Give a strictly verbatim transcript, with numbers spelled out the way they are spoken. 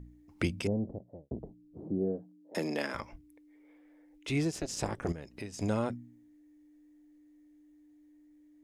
begin to end, here and now. Jesus' sacrament is not